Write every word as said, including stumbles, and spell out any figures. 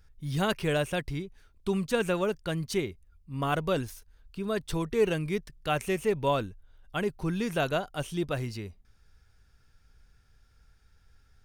ह्या खेळासाठी तुमच्याजवळ कंचे, मार्बल्स किंवा छोटे रंगीत काचेचे बॉल आणि खुल्ली जागा असली पाहिजे.